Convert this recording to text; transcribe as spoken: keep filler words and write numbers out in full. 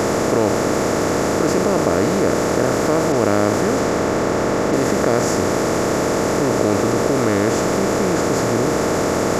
Pronto. Por exemplo, a Bahia era favorável que ele ficasse por conta do comércio que, que eles conseguiram